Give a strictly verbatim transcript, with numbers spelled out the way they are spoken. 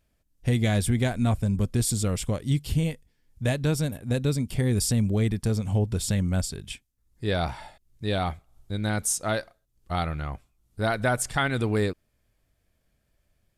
hey guys, we got nothing, but this is our squad. You can't, that doesn't, that doesn't carry the same weight. It doesn't hold the same message. Yeah. Yeah. And that's, I, I don't know. That, that's kind of the way it,